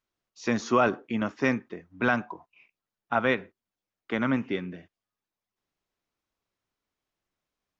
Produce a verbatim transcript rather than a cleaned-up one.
sensual, inocente, blanco. a ver, que no me entiende.